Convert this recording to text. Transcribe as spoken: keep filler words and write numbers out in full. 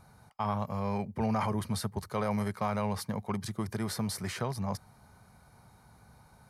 A uh, úplnou náhodou jsme se potkali a on mi vykládal vlastně o kolibříkovi, který už jsem slyšel, znal.